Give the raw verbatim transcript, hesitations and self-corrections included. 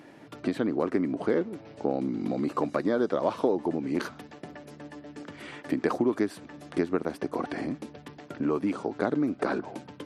Piensan igual que mi mujer, como mis compañeras de trabajo o como mi hija. En fin, te juro que es, que es verdad este corte, ¿eh? Lo dijo Carmen Calvo.